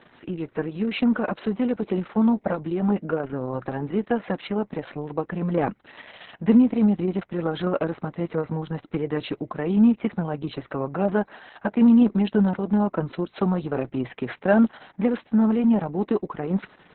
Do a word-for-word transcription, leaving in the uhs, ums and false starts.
и Виктор Ющенко обсудили по телефону проблемы газового транзита, сообщила пресс-служба Кремля. Дмитрий Медведев предложил рассмотреть возможность передачи Украине технологического газа от имени Международного консорциума европейских стран для восстановления работы украинских